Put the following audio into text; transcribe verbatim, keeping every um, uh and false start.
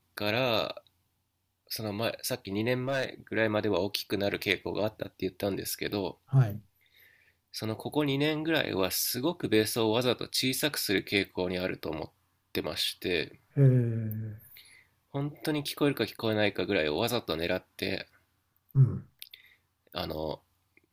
から、その前、さっきにねんまえぐらいまでは大きくなる傾向があったって言ったんですけど、はい。そのここにねんぐらいはすごくベースをわざと小さくする傾向にあると思ってまして、へえ。本当に聞こえるか聞こえないかぐらいをわざと狙って、うん。あの、